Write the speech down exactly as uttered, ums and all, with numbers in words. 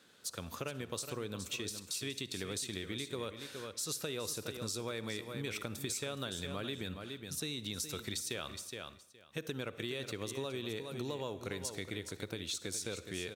храме, построенном в честь святителя Василия Великого, состоялся так называемый межконфессиональный молебен за единство христиан. Это мероприятие возглавили глава Украинской греко-католической церкви